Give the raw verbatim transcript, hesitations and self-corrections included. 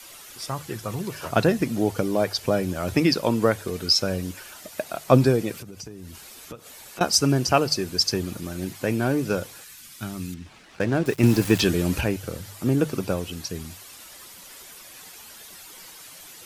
Southgate's done all of that. I don't think Walker likes playing there. I think he's on record as saying, I'm doing it for the team. But that's the mentality of this team at the moment. They know that um, they know that individually on paper. I mean, look at the Belgian team.